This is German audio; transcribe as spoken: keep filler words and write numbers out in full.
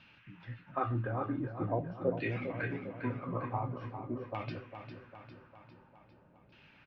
Abu Dhabi ist die Hauptstadt der Vereinigten Arabischen Emirate.